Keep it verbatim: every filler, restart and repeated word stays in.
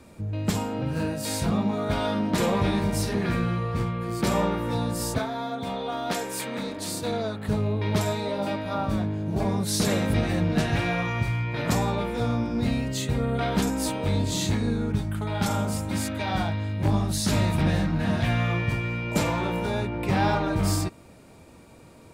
This summer I'm going to, 'cause all of the satellites which circle way up high won't save me now, and all of the meteorites which shoot across the sky won't save me now. All of the galaxies